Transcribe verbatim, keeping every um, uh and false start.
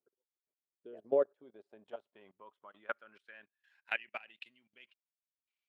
there's more to this than just being book smart. You have to understand how your body, can you make